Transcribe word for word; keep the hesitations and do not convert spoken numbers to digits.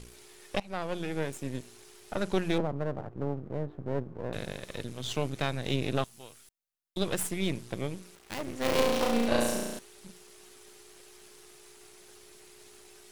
احنا عملنا ايه بقى يا سيدي؟ انا كل يوم عمال ابعت لهم يا شباب، آه، المشروع بتاعنا ايه، إيه الاخبار؟ كنا مقسمين تمام عادي زي